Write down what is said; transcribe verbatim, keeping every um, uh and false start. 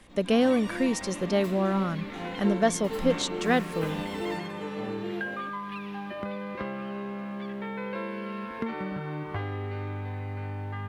The gale increased as the day wore on, and the vessel pitched dreadfully.